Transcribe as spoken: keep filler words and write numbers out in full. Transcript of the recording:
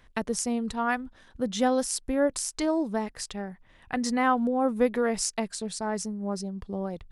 At the same time, the jealous spirit still vexed her, and now more vigorous exercising was employed.